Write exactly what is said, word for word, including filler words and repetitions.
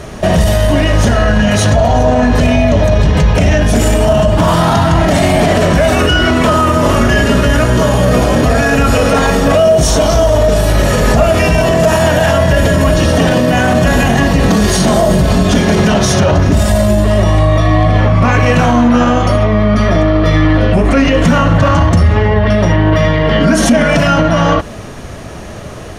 Let's tear it up.